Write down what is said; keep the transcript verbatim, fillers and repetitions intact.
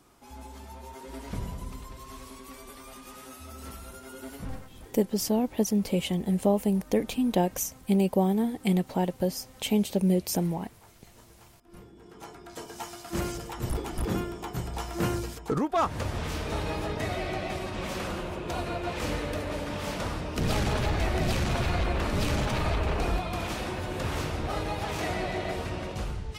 The bizarre presentation involving thirteen ducks, an iguana, and a platypus changed the mood somewhat. Rupa!